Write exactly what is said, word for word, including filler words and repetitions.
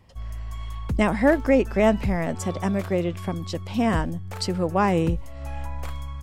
Now, her great-grandparents had emigrated from Japan to Hawaii